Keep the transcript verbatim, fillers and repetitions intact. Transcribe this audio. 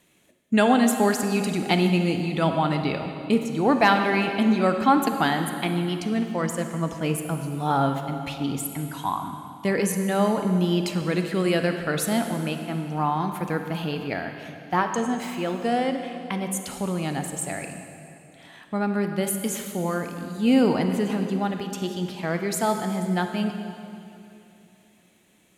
No one is forcing you to do anything that you don't want to do. It's your boundary and your consequence, and you need to enforce it from a place of love and peace and calm. There is no need to ridicule the other person or make them wrong for their behavior. That doesn't feel good, and it's totally unnecessary. Remember, this is for you, and this is how you want to be taking care of yourself, and has nothing